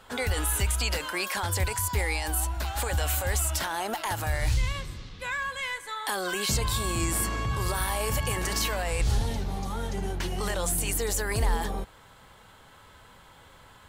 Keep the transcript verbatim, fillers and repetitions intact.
one hundred sixty degree concert experience for the first time ever. Alicia Keys, live in Detroit. Little Caesars Arena.